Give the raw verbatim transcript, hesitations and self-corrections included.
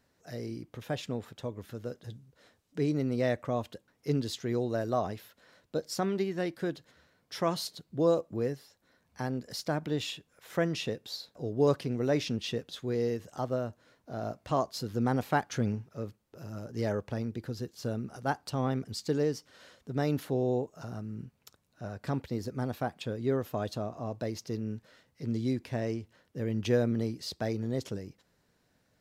a professional photographer that had been in the aircraft industry all their life, but somebody they could trust, work with, and establish friendships or working relationships with other uh, parts of the manufacturing of uh, the aeroplane, because it's um, at that time, and still is, the main four um, uh, companies that manufacture Eurofighter are, are based in, in the U K, they're in Germany, Spain and Italy.